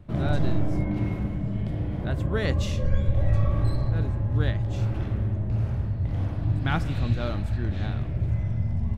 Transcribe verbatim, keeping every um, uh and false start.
That is... That's rich. That is rich. If Mousy comes out, I'm screwed now.